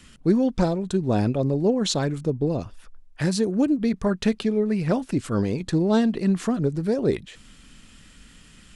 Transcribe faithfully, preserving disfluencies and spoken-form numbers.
We will paddle to land on the lower side of the bluff, as it wouldn't be particularly healthy for me to land in front of the village.